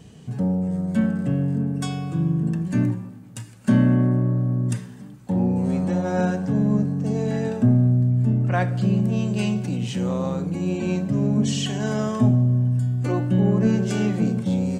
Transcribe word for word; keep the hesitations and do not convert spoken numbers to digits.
Cuidado teu, pra que ninguém te jogue no chão. Procure dividir